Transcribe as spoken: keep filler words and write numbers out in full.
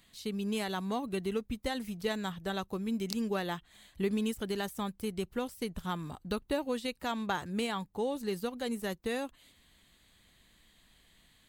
cheminée à la morgue de l'hôpital Vidiana dans la commune de Lingwala. Le ministre de la Santé déplore ces drames. Docteur Roger Kamba met en cause les organisateurs